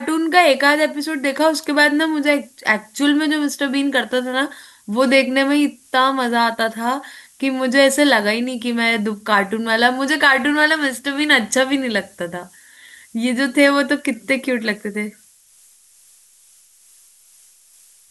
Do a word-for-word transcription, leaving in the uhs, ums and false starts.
Cartoon का एक आध एपिसोड देखा, उसके बाद ना मुझे एक्चुअल में जो मिस्टर बीन करता था ना, वो देखने में इतना मजा आता था कि मुझे ऐसे लगा ही नहीं कि मैं कार्टून वाला मुझे कार्टून वाला मिस्टर बीन अच्छा भी नहीं लगता था। ये जो थे वो तो कितने क्यूट लगते थे।